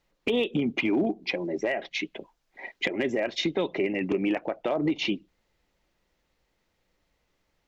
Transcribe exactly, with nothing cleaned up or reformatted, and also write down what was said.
E in più c'è un esercito, c'è un esercito che nel duemilaquattordici